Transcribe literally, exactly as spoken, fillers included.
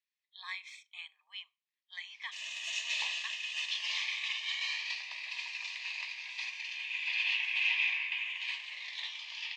Life and Whim, lấy cảm